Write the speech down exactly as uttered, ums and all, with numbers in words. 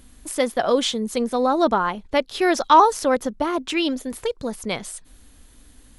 says the ocean sings a lullaby that cures all sorts of bad dreams and sleeplessness.